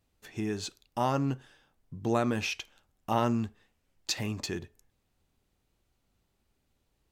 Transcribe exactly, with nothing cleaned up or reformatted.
his unblemished, untainted